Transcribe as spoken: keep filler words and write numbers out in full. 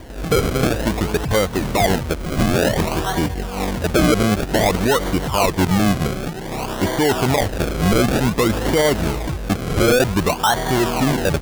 This is the perfect balance of precision. The living hard work with hybrid movement. It's automatic, motion-based surgery. It's paired with the accuracy and